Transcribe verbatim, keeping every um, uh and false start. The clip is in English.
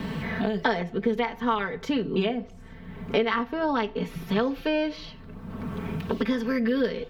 us. us because that's hard too. Yes. And I feel like it's selfish because we're good.